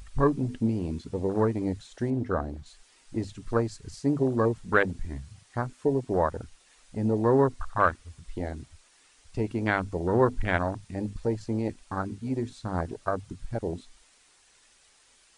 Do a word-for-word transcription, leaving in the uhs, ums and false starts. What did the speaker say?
potent means of avoiding extreme dryness is to place a single loaf bread pan, half full of water, in the lower part of the piano, taking out the lower panel and placing it on either side of the pedals